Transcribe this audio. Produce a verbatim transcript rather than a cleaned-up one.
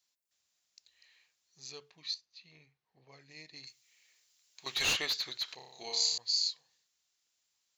запусти валерий путешествует по космосу